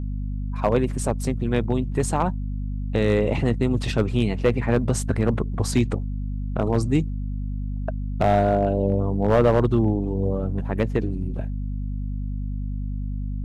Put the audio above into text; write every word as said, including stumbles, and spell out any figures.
حوالي تسعة وتسعين في المية بوينت تسعة آه احنا الاثنين متشابهين، هتلاقي في حاجات بس تغييرات بسيطه، فاهم قصدي؟ آه، الموضوع ده برضو من الحاجات ال